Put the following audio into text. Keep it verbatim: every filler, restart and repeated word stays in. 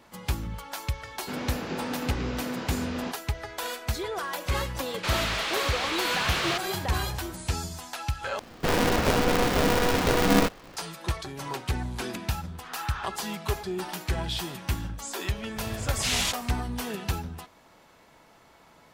De Like Aquita, o dono das novidades. Petit côté m'a trouvé, un petit côté qui caché, civilisation pas manier.